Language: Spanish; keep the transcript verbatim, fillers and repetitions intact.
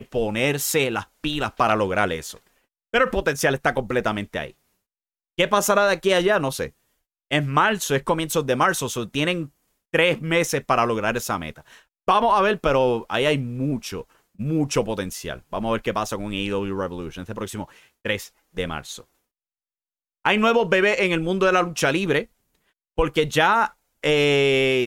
ponerse las pilas para lograr eso. Pero el potencial está completamente ahí. ¿Qué pasará de aquí a allá? No sé. Es marzo, es comienzos de marzo. So tienen tres meses para lograr esa meta. Vamos a ver, pero ahí hay mucho, mucho potencial. Vamos a ver qué pasa con A E W Revolution este próximo tres de marzo. Hay nuevos bebés en el mundo de la lucha libre. Porque ya... Eh,